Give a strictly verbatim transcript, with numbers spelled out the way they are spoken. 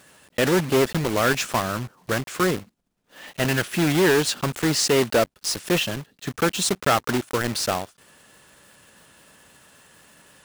Edward gave him a large farm rent-free, and in a few years Humphrey saved up sufficient to purchase a property for himself.